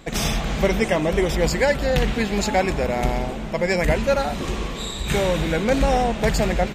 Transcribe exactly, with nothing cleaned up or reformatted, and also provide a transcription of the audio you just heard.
Βρεθήκαμε λίγο σιγά σιγά και ελπίζουμε σε καλύτερα. Τα παιδιά ήταν καλύτερα, πιο δουλεμένα, παίξανε καλύτερα.